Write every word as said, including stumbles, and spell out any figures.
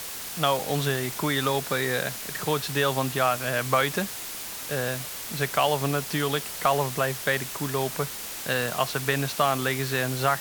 Nou, onze koeien lopen uh, het grootste deel van het jaar uh, buiten. Uh, ze kalven natuurlijk. Kalven blijven bij de koe lopen. Uh, als ze binnen staan liggen ze in zacht